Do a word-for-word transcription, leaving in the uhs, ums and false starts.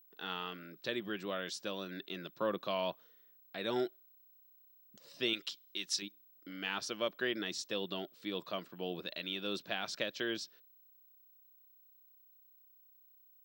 Um, Teddy Bridgewater is still in, in the protocol. I don't think it's a massive upgrade, and I still don't feel comfortable with any of those pass catchers.